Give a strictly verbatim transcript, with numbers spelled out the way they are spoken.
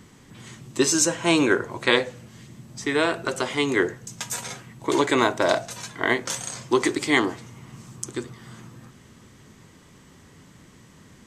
This is a hanger, okay? See that? That's a hanger. Quit looking at that, alright? Look at the camera. Look at the